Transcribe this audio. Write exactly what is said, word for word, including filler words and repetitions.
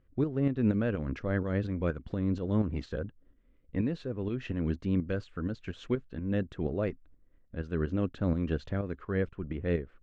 "We'll land in the meadow and try rising by the plains alone," he said. In this evolution it was deemed best for Mister Swift and Ned to alight, as there was no telling just how the craft would behave.